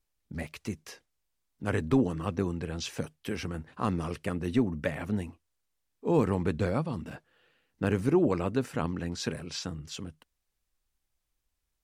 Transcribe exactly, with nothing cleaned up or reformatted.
Mäktigt, när det dånade under ens fötter som en annalkande jordbävning. Öronbedövande, när det vrålade fram längs rälsen som ett